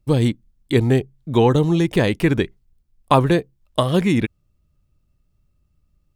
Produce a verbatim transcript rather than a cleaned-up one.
ദയവായി എന്നെ ഗോഡൗണിലേക്ക് അയക്കരുതേ. അവിടെ ആകെ ഇരു